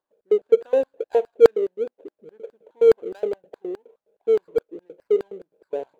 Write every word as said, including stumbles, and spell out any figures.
Le séquence archéologique récupère l'alentour couvre une excellente histoire.